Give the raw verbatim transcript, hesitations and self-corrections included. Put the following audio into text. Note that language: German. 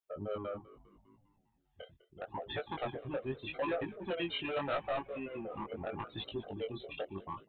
Ich habe mich unterwegs, ich komme in unterwegs schneller nachfahren und achtzig Kilometer statt machen.